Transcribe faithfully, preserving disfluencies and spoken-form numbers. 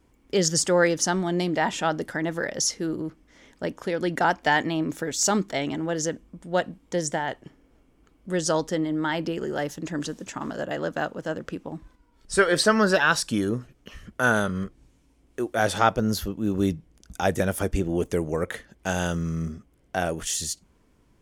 is the story of someone named Ashod the Carnivorous who, like, clearly got that name for something. And what is it? What does that result in in my daily life in terms of the trauma that I live out with other people? So if someone was to ask you, um, as happens, we, we identify people with their work, um, uh, which is